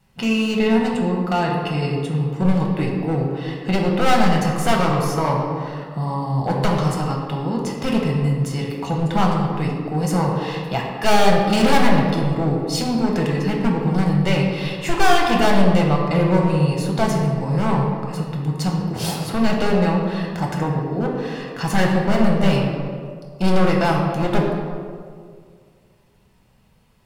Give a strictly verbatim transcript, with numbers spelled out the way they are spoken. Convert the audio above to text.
어떻게 하면 좋을까 이렇게 좀 보는 것도 있고, 그리고 또 하나는 작사가로서 어, 어떤 가사가 또 채택이 됐는지 이렇게 검토하는 것도 있고 해서 약간 일하는 느낌으로 신보들을 살펴보곤 하는데, 휴가 기간인데 막 앨범이 쏟아지는 거예요. 그래서 또 못 참고 손을 떨며 다 들어보고 가사를 보고 했는데, 이 노래가 유독